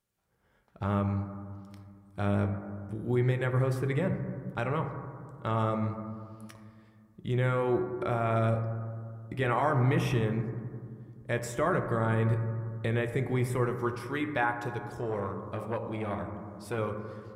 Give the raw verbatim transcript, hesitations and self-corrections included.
Um, uh, we may never host it again. I don't know. Um, you know, uh, again, our mission at Startup Grind, and I think we sort of retreat back to the core of what we are. So